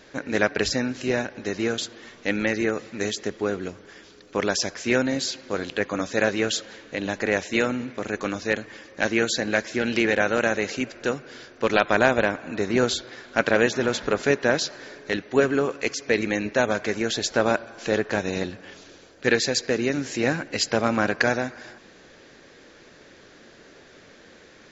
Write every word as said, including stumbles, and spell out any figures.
de la presencia de Dios en medio de este pueblo, por las acciones, por el reconocer a Dios en la creación, por reconocer a Dios en la acción liberadora de Egipto, por la palabra de Dios a través de los profetas, el pueblo experimentaba que Dios estaba cerca de él. Pero esa experiencia estaba marcada